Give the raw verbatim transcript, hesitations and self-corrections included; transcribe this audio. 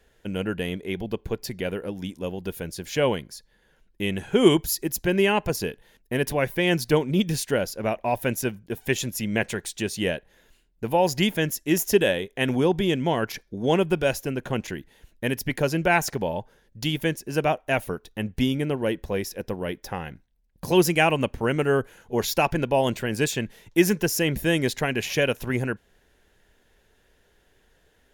Notre Dame able to put together elite-level defensive showings. In hoops, it's been the opposite, and it's why fans don't need to stress about offensive efficiency metrics just yet. The Vols' defense is today, and will be in March, one of the best in the country, and it's because in basketball, defense is about effort and being in the right place at the right time. Closing out on the perimeter or stopping the ball in transition isn't the same thing as trying to shed a three hundred